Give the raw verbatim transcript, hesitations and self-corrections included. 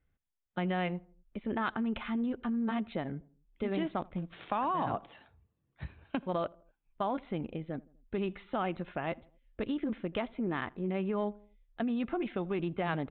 I know. Isn't that, I mean, can you imagine doing just something? Fart. Well, farting is a big side effect, but even forgetting that, you know, you're, I mean, you probably feel really down and